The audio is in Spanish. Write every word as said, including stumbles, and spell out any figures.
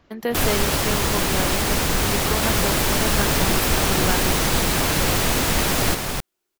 Antes se dice un poblado que significó una población de personas urbanas.